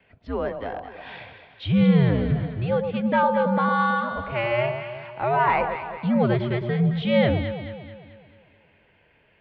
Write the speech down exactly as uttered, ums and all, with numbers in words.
做的 June， 你有听到了吗 ？OK， All right， 英文的学生 June。